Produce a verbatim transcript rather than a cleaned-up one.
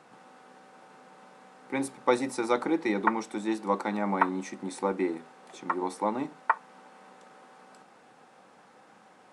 В принципе, позиция закрыта. Я думаю, что здесь два коня мои ничуть не слабее, чем его слоны.